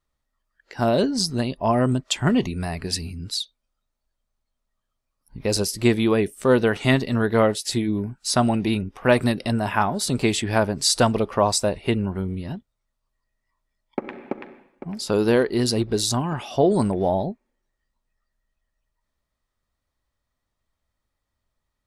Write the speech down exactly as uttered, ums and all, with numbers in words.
'Cause they are maternity magazines. I guess that's to give you a further hint in regards to someone being pregnant in the house, in case you haven't stumbled across that hidden room yet. Also, there is a bizarre hole in the wall.